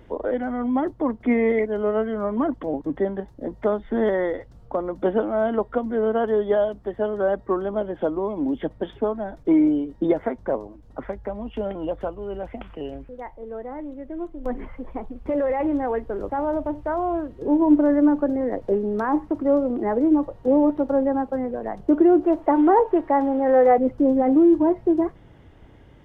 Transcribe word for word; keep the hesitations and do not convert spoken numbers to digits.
Era normal porque era el horario normal, ¿entiendes? Entonces, cuando empezaron a haber los cambios de horario, ya empezaron a haber problemas de salud en muchas personas y, y afecta, afecta mucho en la salud de la gente. Mira, el horario, yo tengo cincuenta y seis años, el horario me ha vuelto loco. El sábado pasado hubo un problema con el horario. En marzo, creo que en abril no, hubo otro problema con el horario. Yo creo que está mal que cambien el horario, si la luz igual se da.